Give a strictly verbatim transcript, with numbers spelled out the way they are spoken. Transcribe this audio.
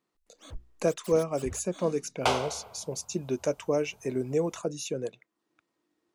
Tatoueur avec sept ans d'expérience, son style de tatouage est le néo-traditionnel.